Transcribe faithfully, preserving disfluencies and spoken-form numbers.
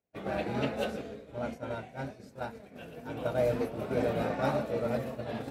pribadi melaksanakan islah antara R T dengan kelurahan